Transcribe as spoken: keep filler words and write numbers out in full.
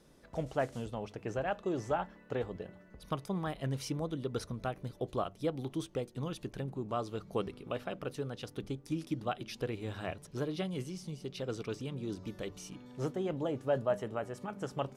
комплектною, знову ж таки, зарядкою за три години. Смартфон має ен еф сі-модуль для безконтактних оплат, є Bluetooth п'ять і нуль з підтримкою базових кодеків, Wi-Fi працює на частоті тільки два і чотири гігаhertz, заряджання здійснюється через роз'єм ю ес бі Type-C. зет те є Blade ві двадцять двадцять Smart – це смартфон